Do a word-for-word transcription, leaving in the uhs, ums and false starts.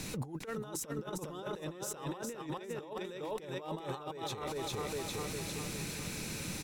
ઘૂંટણના સંદર્ભમાં તેને સામાન્ય રીતે ડોગ લેગ કહેવામાં આવે છે.